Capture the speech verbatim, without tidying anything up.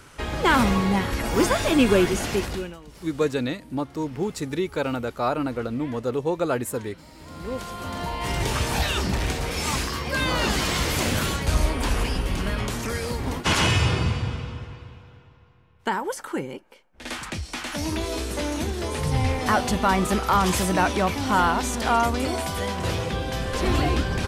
ವಿಭಜನೆ ಮತ್ತು ಭೂ ಛಿದ್ರೀಕರಣದ ಕಾರಣಗಳನ್ನು ಮೊದಲು ಹೋಗಲಾಡಿಸಬೇಕು. That was quick. Out to find some answers about your past, are we?